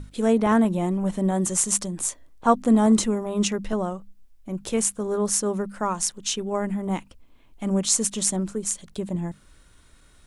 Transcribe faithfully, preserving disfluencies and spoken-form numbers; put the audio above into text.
He lay down again with the nun's assistance, helped the nun to arrange her pillow, and kissed the little silver cross which she wore in her neck, and which Sister Simplice had given her.